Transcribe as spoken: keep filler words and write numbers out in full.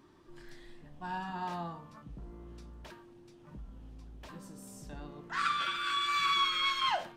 Wow. This is so...